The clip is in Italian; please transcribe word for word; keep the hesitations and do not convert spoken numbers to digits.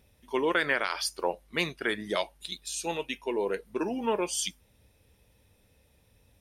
di colore nerastro, mentre gli occhi sono di colore bruno-rossiccio.